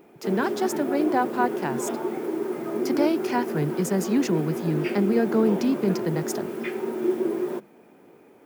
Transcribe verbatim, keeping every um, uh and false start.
to Not Just a Rainbow podcast. Today, Catherine is as usual with you, and we are going deep into the next one.